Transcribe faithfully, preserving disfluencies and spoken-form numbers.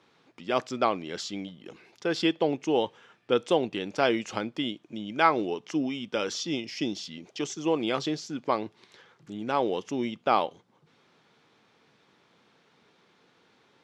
比较知道你的心意了。这些动作的重点在于传递你让我注意的讯讯息，就是说你要先释放你让我注意到